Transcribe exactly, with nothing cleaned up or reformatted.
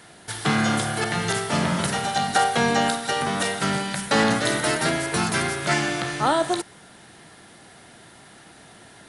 Are the